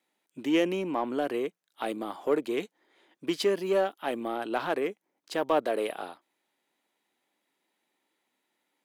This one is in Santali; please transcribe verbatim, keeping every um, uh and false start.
ᱫᱮᱭᱟᱱᱤ ᱢᱟᱢᱞᱟ ᱨᱮ ᱟᱭᱢᱟ ᱦᱚᱲᱜᱮ ᱵᱤᱪᱟᱹᱨ ᱨᱮᱭᱟᱜ ᱟᱭᱢᱟ ᱞᱟᱦᱟᱨᱮ ᱪᱟᱵᱟ ᱫᱟᱲᱮᱭᱟᱜᱼᱟ ᱾